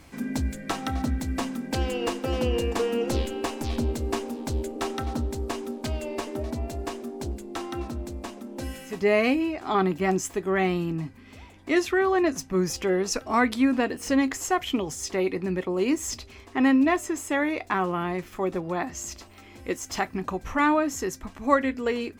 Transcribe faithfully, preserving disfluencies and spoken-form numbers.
Today on Against the Grain, Israel and its boosters argue that it's an exceptional state in the Middle East and a necessary ally for the West. Its technical prowess is purportedly